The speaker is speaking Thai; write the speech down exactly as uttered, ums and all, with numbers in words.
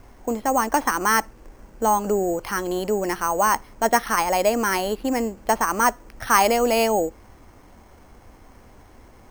คุณทิศวรรณก็สามารถลองดูทางนี้ดูนะคะว่าเราจะขายอะไรได้ไหมที่มันจะสามารถขายเร็ว